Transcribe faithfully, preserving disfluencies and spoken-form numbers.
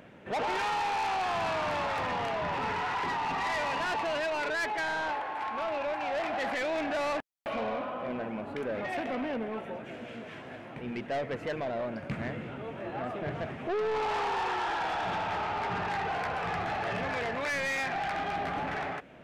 ¡Rápido! ¡Qué golazo de Barraca! No duró ni veinte segundos. Es una hermosura. Pasé también, me gusta. Invitado especial Maradona. ¿eh? ¡Uh!